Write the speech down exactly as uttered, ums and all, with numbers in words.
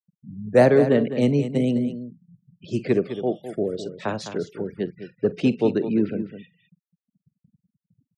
better than anything he could have hoped for as a pastor for his, the people that you've